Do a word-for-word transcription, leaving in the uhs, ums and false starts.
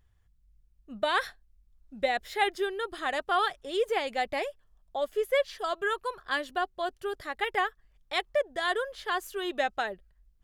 বাহ্! ব্যবসার জন্য ভাড়া পাওয়া এই জায়গাটায় অফিসের সবরকম আসবাবপত্র থাকাটা একটা দারুণ সাশ্রয়ী ব্যাপার।